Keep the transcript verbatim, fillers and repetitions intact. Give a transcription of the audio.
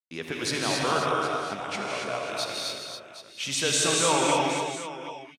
If it was in Alberta, I'm not sure how that is. She says, so no,